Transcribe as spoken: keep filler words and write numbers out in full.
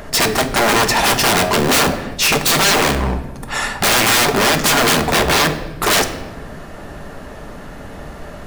재테크를 잘할 줄 알 거면 쉽지가 않아요. 나에게 월등한 효과를